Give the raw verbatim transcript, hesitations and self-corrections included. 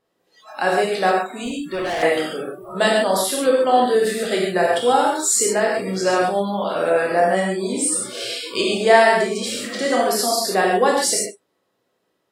avec l'appui de la R E. Maintenant, sur le plan de vue régulatoire, c'est là que nous avons euh, l'analyse, et il y a des difficultés dans le sens que la loi du secteur